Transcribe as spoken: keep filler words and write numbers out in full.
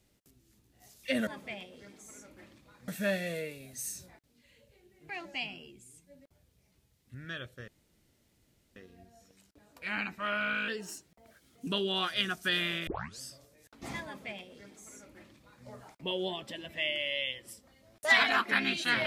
Interface. Interface. Prophase. Metaphase. Anaphase. More interface. Telephase. More telephase. Telephase.